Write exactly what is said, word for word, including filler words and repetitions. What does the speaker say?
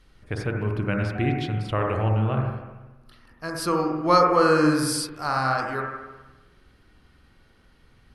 like I said, moved to Venice Beach and started a whole new life. And so what was uh, your